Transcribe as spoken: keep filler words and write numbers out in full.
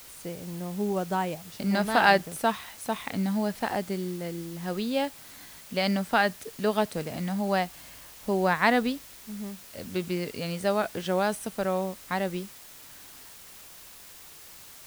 إنه هو ضايع، إنه فقد صح صح إنه هو فقد الهوية لأنه فقد لغته، لأنه هو هو عربي يعني جواز سفره عربي